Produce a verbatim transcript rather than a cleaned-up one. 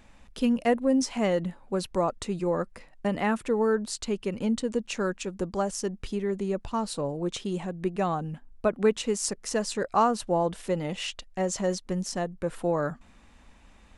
King Edwin's head was brought to York, and afterwards taken into the church of the blessed Peter the Apostle, which he had begun, but which his successor Oswald finished, as has been said before.